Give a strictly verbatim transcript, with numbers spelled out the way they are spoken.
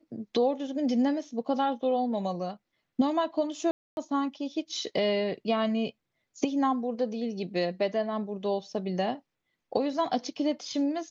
doğru düzgün dinlemesi bu kadar zor olmamalı. Normal konuşuyoruz ama sanki hiç e, yani zihnen burada değil gibi, bedenen burada olsa bile. O yüzden açık iletişimimiz